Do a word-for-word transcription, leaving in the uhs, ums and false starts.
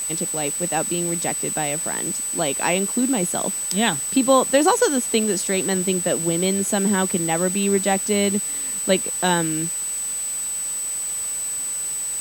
romantic life without being rejected by a friend. Like, I include myself. Yeah. People, there's also this thing that straight men think that women somehow can never be rejected. Like, um,